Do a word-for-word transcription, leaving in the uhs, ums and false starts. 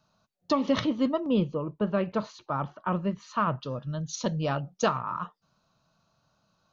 Doeddech chi ddim yn meddwl byddai dosbarth ar ddydd Sadwrn yn syniad da?